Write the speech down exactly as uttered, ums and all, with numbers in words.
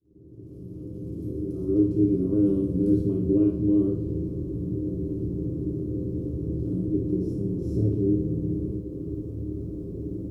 Rotate it around. There's my black mark. I'll get this thing centered.